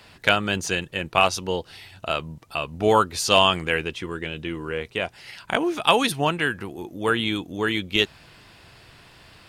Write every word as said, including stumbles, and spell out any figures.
comments and, and possible uh, uh, Borg song there that you were going to do, Rick. Yeah, I've always wondered where you where you get